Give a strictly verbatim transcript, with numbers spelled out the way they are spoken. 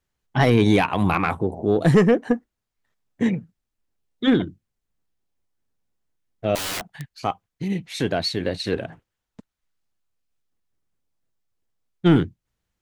哎呀，马马虎虎。嗯，好，是的，是的，是的。嗯。